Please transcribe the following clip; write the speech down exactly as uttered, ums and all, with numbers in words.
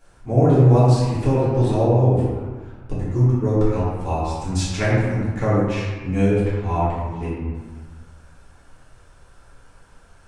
More than once he thought it was all over, but the good rope held fast, and strength and courage nerved heart and limb.